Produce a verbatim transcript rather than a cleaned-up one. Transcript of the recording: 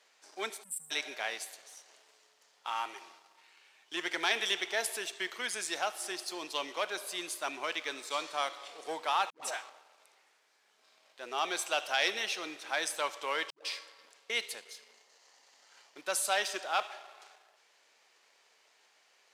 und des Heiligen Geistes. Amen. Liebe Gemeinde, liebe Gäste, ich begrüße Sie herzlich zu unserem Gottesdienst am heutigen Sonntag Rogate. Der Name ist lateinisch und heißt auf Deutsch betet. Und das zeichnet ab,